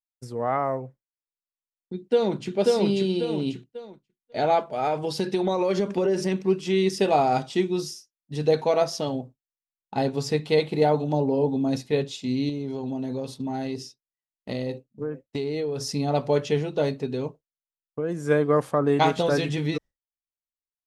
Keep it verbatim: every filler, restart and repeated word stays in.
Visual. Então, tipo Então, tipo, então, assim, tipo, então, tipo, ela, ah, você tem uma loja, por exemplo, de, sei lá, artigos de decoração. Aí você quer criar alguma logo mais criativa, um negócio mais é, pois teu, assim, ela pode te ajudar, entendeu? pois é, igual eu falei, Cartãozinho identidade de